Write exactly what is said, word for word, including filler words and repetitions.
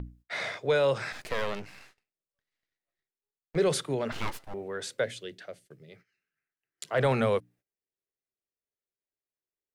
Well, Carolyn, middle school and high school were especially tough for me. I don't know if